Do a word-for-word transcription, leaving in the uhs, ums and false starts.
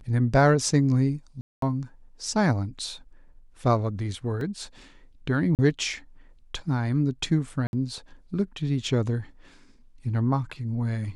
An embarrassingly long silence followed these words, during which time the two friends looked at each other in a mocking way.